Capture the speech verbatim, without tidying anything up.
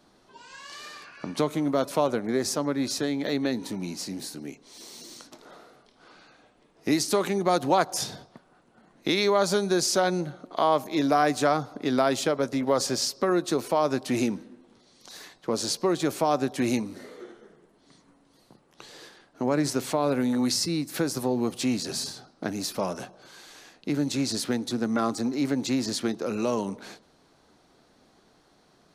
I'm talking about fathering. There's somebody saying amen to me, it seems to me. He's talking about what? He wasn't the son of Elijah, Elisha, but he was a spiritual father to him. It was a spiritual father to him. And what is the fathering? We see it first of all with Jesus and his father. Even Jesus went to the mountain. Even Jesus went alone